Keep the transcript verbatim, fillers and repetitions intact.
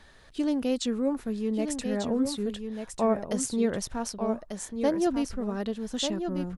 You'll engage a room for you you'll next to your own suite, or as near as possible. As near then as you'll possible. be provided with a chaperone.